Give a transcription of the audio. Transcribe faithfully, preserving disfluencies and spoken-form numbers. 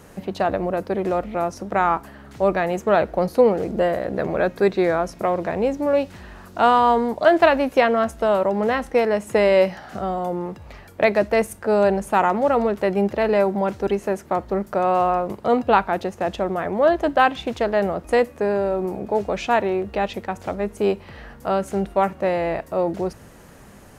Beneficii ale murăturilor asupra organismului, ale consumului de, de murături asupra organismului. În tradiția noastră românească, ele se um, pregătesc în saramură, multe dintre ele mărturisesc faptul că îmi plac acestea cel mai mult, dar și cele noțet, gogoșarii, chiar și castraveții sunt foarte gustoși.